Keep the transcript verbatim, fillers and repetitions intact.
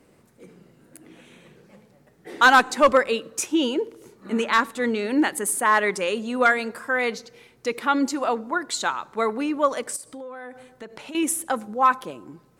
On October eighteenth, in the afternoon, that's a Saturday, you are encouraged to come to a workshop where we will explore the pace of walking